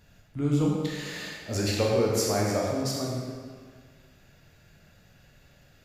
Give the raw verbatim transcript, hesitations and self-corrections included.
Lösung? Also ich glaube, zwei Sachen muss man